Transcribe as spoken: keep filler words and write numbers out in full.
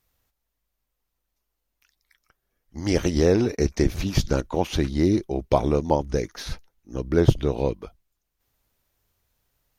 Myriel était fils d'un conseiller au parlement d'Aix, noblesse de robe.